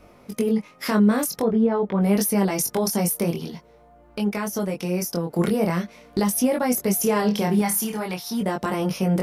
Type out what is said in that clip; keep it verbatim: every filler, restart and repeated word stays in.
fértil jamás podía oponerse a la esposa estéril. En caso de que esto ocurriera, la sierva especial que había sido elegida para engendrar